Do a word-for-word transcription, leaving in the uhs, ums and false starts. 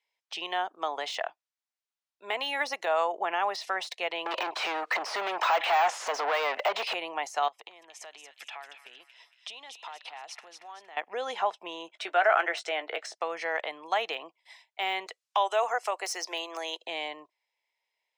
Gina Militia. Many years ago, when I was first getting into consuming podcasts as a way of educating myself in the study of photography, Gina's podcast was one that really helped me to better understand exposure and lighting, and although her focus is mainly in